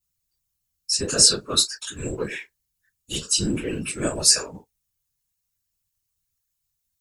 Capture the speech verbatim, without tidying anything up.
C'est à ce poste qu'il mourut, victime d'une tumeur au cerveau.